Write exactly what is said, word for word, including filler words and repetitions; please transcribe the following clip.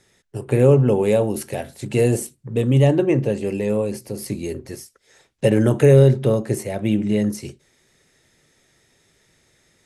No creo, lo voy a buscar. Si quieres, ve mirando mientras yo leo estos siguientes, pero no creo del todo que sea Biblia en sí.